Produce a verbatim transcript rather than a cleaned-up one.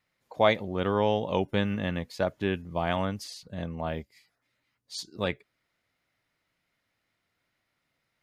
quite literal, open and accepted violence and like like